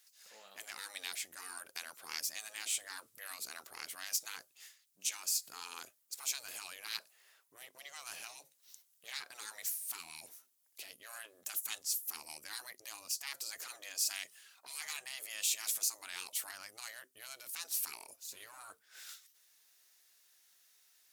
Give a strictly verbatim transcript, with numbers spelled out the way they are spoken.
oh, wow. and the Army National Guard enterprise and the National Guard Bureau's enterprise, right? It's not just, uh, especially on the Hill, you're not, when you go to the Hill, you're not an Army fellow, okay? You're a defense fellow. The Army, you know, the staff doesn't come to you and say, oh, I got a Navy issue, ask for somebody else, right? Like, no, you're, you're the defense fellow, so you're,